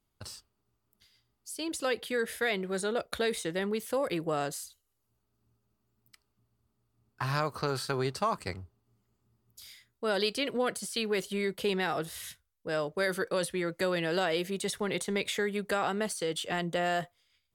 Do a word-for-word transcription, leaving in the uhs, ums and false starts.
Seems like your friend was a lot closer than we thought he was. How close are we talking? Well, he didn't want to see whether you came out of, well, wherever it was we were going alive. He just wanted to make sure you got a message, and uh,